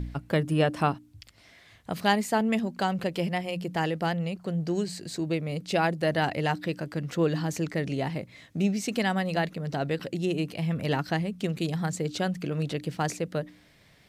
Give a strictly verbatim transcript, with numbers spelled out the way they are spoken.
कर दिया था। अफगानिस्तान में हुक्काम का कहना है कि तालिबान ने कुंदूज सूबे में चार दर्रा इलाके का कंट्रोल हासिल कर लिया है। बीबीसी के नामा निगार के मुताबिक ये एक अहम इलाका है क्योंकि यहाँ से चंद किलोमीटर के फासले पर